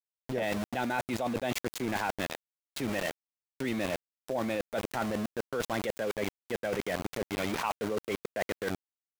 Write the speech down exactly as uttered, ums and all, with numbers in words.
Yeah. And now Matthew's on the bench for two and a half minutes, two minutes, three minutes, four minutes. By the time the, the first line gets out, gets out again, because you know you have to rotate the second, third,